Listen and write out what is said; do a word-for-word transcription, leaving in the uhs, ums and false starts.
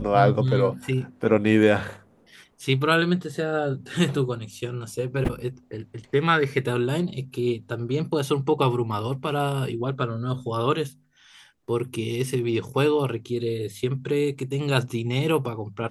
algo, pero, Ujú, sí, pero ni idea. sí, probablemente sea tu conexión, no sé, pero el, el- el tema de G T A Online es que también puede ser un poco abrumador para, igual para los nuevos jugadores, porque ese videojuego requiere siempre que tengas dinero para comprar